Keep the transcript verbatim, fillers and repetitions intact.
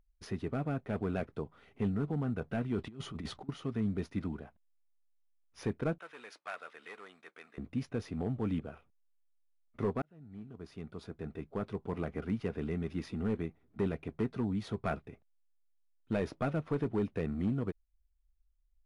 se llevaba a cabo el acto, el nuevo mandatario dio su discurso de investidura. Se trata de la espada del héroe independentista Simón Bolívar. Robada en mil novecientos setenta y cuatro por la guerrilla del eme diecinueve, de la que Petro hizo parte. La espada fue devuelta en mil novecientos